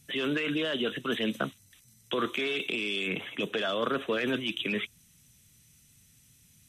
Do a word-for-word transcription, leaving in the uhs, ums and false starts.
La decisión del día de ayer se presenta porque eh, el operador Refue Energy, quien es